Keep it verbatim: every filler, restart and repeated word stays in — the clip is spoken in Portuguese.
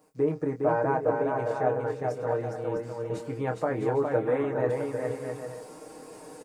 bem preparada, bem recheada na questão ali, acho que vinha Pajô também, né?